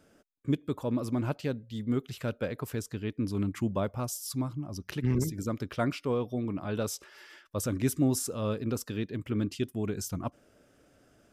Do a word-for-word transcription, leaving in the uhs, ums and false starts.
mitbekommen, also man hat ja die Möglichkeit bei Echoface-Geräten so einen True Bypass zu machen, also Klick mhm. ist die gesamte Klangsteuerung und all das, was an Gizmos äh, in das Gerät implementiert wurde, ist dann ab